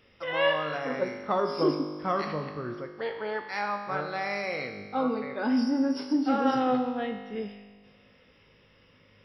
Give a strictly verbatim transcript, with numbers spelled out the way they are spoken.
More like, like car bump, car bumpers, like meep meep out my lane. Oh my gosh, this is such a. Oh my dear.